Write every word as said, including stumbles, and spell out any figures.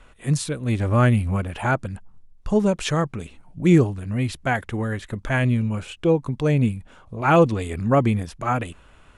instantly divining what had happened, pulled up sharply, wheeled, and raced back to where his companion was still complaining loudly and rubbing his body.